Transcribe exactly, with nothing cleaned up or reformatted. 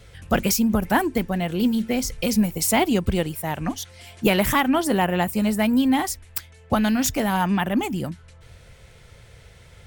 Porque es importante poner límites, es necesario priorizarnos y alejarnos de las relaciones dañinas cuando no nos queda más remedio.